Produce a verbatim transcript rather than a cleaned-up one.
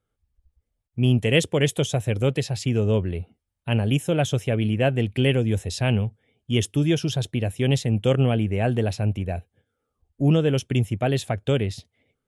Mi interés por estos sacerdotes ha sido doble. Analizo la sociabilidad del clero diocesano y estudio sus aspiraciones en torno al ideal de la santidad, uno de los principales factores